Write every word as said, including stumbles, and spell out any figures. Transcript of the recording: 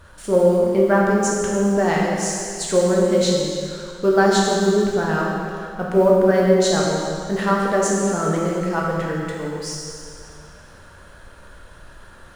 For in wrappings of torn bags, straw and fishing, were lashed a wooden plough, a broad-bladed shovel, and half a dozen farming and carpentering tools.